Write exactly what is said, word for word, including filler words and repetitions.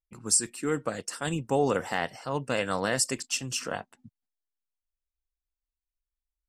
was secured by a tiny bowler hat held by an elastic chinstrap.